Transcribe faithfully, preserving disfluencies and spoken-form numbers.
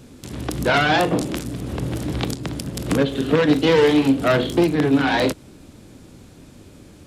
All right. Mister Ferdy Deering, our speaker tonight.